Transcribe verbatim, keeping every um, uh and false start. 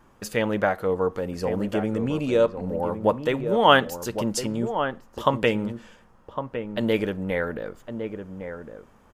his family back over, but he's only giving the media more what they want to continue pumping pumping a negative narrative. A negative narrative.